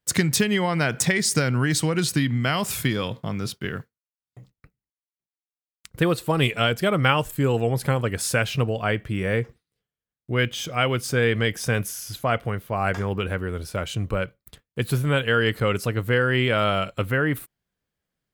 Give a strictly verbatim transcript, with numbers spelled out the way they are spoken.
Let's continue on that taste then. Reese, what is the mouthfeel on this beer? I think what's funny, uh, it's got a mouthfeel of almost kind of like a sessionable I P A, which I would say makes sense. It's five point five, and a little bit heavier than a session, but it's within that area code. It's like a very, uh, a very